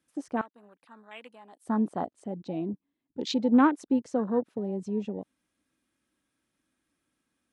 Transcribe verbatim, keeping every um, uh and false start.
The scalping would come right again at sunset, said Jane, but she did not speak so hopefully as usual.